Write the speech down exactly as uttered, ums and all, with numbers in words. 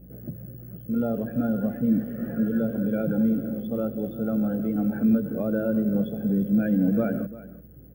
بسم الله الرحمن الرحيم. الحمد لله رب العالمين، والصلاة والسلام على نبينا محمد وعلى آله وصحبه أجمعين، وبعد.